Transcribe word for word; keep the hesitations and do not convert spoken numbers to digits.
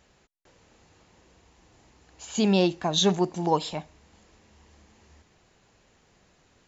семейка живут лохи